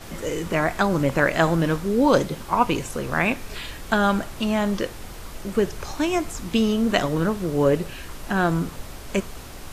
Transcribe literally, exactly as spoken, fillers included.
their element, their element of wood, obviously, right? Um, and with plants being the element of wood, um, it,